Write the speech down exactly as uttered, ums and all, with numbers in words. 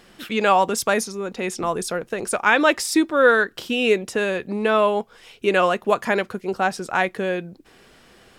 you know, all the spices and the taste and all these sort of things. So I'm like super keen to know, you know, like what kind of cooking classes I could